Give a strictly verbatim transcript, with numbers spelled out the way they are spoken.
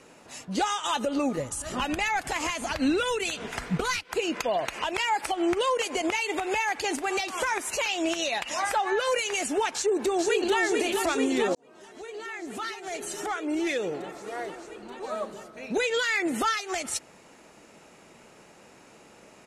Y'all are the looters. America has looted black people. America looted the Native Americans when they first came here. So looting is what you do. We learned it from you. We learned violence from you. We learned violence.